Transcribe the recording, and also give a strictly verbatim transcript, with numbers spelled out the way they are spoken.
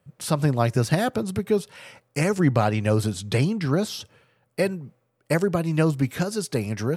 something like this happens because everybody knows it's dangerous, and everybody knows because it's dangerous,